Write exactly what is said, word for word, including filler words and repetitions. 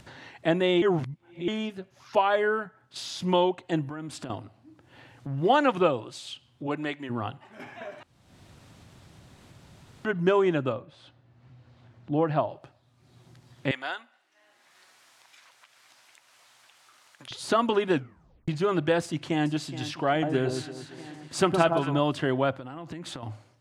and they breathe fire, smoke, and brimstone. One of those would make me run. one hundred million of those. Lord help. Amen? Some believe that he's doing the best he can just to describe this, some type of military weapon. I don't think so.